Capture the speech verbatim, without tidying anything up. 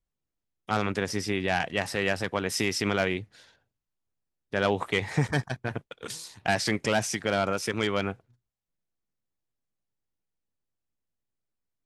Ah, no, mentira, sí, sí, ya, ya sé, ya sé cuál es. Sí, sí me la vi. Ya la busqué. Ah, es un clásico, la verdad, sí es muy buena.